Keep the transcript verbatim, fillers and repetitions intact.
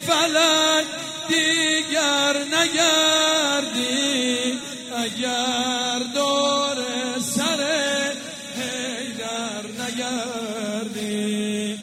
فلک دیگر نگردی اگر دور سر حیدر نگردی.